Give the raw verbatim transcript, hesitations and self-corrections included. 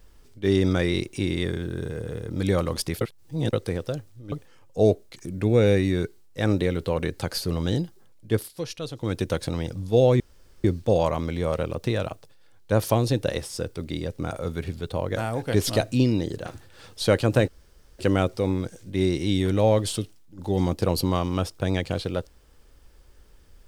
Det är med i, i miljölagstiftning, ingen rättigheter. Och då är ju en del av det taxonomin. Det första som kom ut i taxonomin var ju bara miljörelaterat. Där fanns inte S ett och G ett med överhuvudtaget. Ah, okay. Det ska in i den. Så jag kan tänka mig att om det är E U-lag så går man till de som har mest pengar kanske lätt